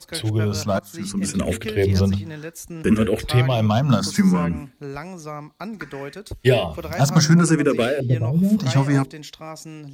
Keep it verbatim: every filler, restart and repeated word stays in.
Zuge des Livestreams so ein bisschen aufgetreten sind. Wenn wir doch Thema in meinem Livestream waren. Langsam angedeutet. Ja, erstmal schön, dass ihr wieder dabei seid. Ich hoffe, ihr habt